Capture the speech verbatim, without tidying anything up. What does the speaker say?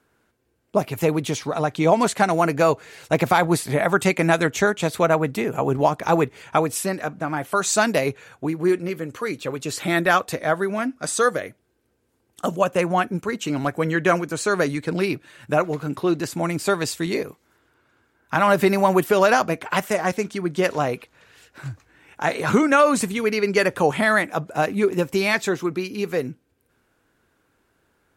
Like if they would just, like you almost kind of want to go, like if I was to ever take another church, that's what I would do. I would walk, I would, I would send, uh, my first Sunday, we, we wouldn't even preach. I would just hand out to everyone a survey of what they want in preaching. I'm like, when you're done with the survey, you can leave. That will conclude this morning's service for you. I don't know if anyone would fill it out, but I, th- I think you would get like, I, who knows if you would even get a coherent, uh, you, if the answers would be even